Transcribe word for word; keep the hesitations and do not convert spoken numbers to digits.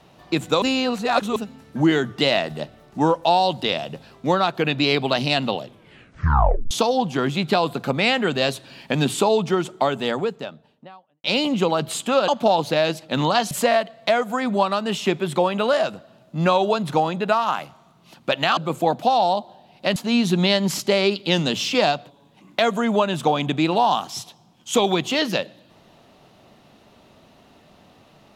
If those, we're dead. We're all dead. We're not going to be able to handle it. Soldiers, he tells the commander this, and the soldiers are there with them. Now, an angel had stood, Paul says, unless said everyone on the ship is going to live. No one's going to die. But now before Paul, and these men stay in the ship, everyone is going to be lost. So which is it?